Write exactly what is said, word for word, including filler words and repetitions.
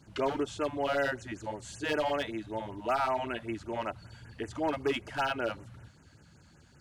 go to somewhere. He's going to sit on it. He's going to lie on it. He's going to, it's going to be kind of